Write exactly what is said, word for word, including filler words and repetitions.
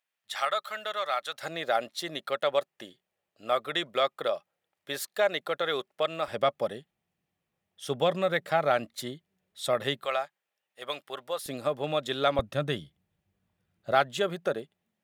ଝାଡ଼ଖଣ୍ଡର ରାଜଧାନୀ ରାଞ୍ଚି ନିକଟବର୍ତ୍ତୀ ନଗଡି ବ୍ଲକର ପିସ୍କା ନିକଟରେ ଉତ୍ପନ୍ନ ହେବା ପରେ, ସୁବର୍ଣ୍ଣରେଖା ରାଞ୍ଚି, ସଢ଼େଇକଳା ଏବଂ ପୂର୍ବ ସିଂହଭୂମ ଜିଲ୍ଲା ମଧ୍ୟ ଦେଇ ରାଜ୍ୟ ଭିତରେ